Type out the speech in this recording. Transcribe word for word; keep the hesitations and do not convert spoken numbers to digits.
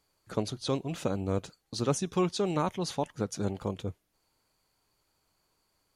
Konstruktion unverändert, so dass die Produktion nahtlos fortgesetzt werden konnte.